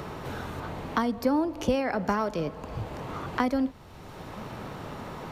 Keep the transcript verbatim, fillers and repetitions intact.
I don't care about it. I don't